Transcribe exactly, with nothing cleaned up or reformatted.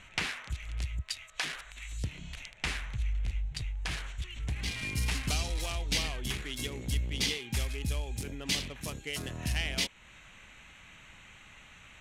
Bow wow wow, yippee yo, yippee yay, doggy dogs in the motherfucking house.